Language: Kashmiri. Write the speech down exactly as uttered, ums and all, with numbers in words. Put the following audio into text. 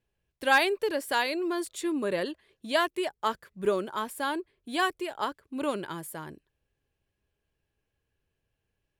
تراین تہٕ رساین منٛز چھُ مٕرٮ۪ل یا تہِ اکھ برٛۆن آسان یا تہِ اکھ مروٚن آسان۔